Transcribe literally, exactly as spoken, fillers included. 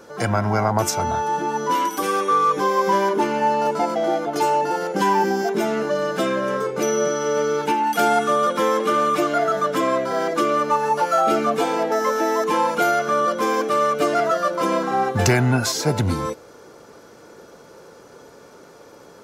Emanuela Macana. Den sedmý.